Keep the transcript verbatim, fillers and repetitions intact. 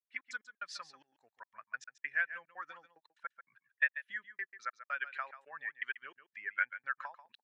He was a man of some local prominence. He had no more than a local fame, and few papers outside of California even noted the event in their columns.